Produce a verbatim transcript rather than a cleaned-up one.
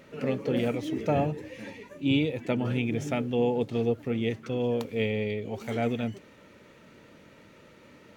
pronto ya resultados y estamos ingresando otros dos proyectos, eh, ojalá durante